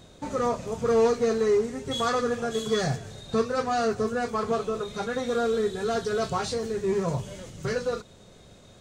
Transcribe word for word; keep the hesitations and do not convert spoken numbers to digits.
ಒಬ್ರು ಹೋಗಿ ಅಲ್ಲಿ ಈ ರೀತಿ ಮಾಡೋದ್ರಿಂದ ನಿಮ್ಗೆ ತೊಂದರೆ ತೊಂದರೆ ಮಾಡಬಾರ್ದು. ನಮ್ಮ ಕನ್ನಡಿಗರಲ್ಲಿ ನೆಲ ಜಲ ಭಾಷೆಯಲ್ಲಿ ನೀವು ಬೆಳೆದು